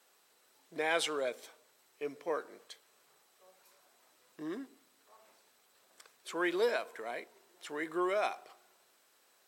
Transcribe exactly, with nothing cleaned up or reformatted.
Nazareth important? Hmm? It's where he lived, right? It's where he grew up.